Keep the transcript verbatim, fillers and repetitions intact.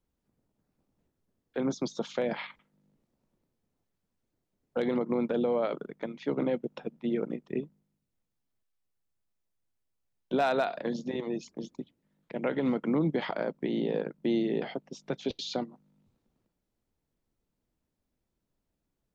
فيلم اسمه السفاح. الراجل المجنون ده اللي هو كان فيه أغنية بتهديه، أغنية إيه؟ لا لا، مش دي مش, مش دي. كان راجل مجنون بيح... بي... بيحط ستات في الشمع.